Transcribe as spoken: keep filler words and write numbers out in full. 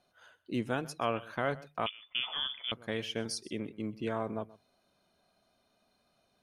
Events are held at locations in Indianapolis,